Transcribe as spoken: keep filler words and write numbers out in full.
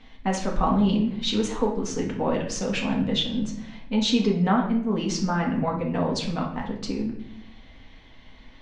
As for Pauline, she was hopelessly devoid of social ambitions, and she did not in the least mind the Morgan Knowles' remote attitude.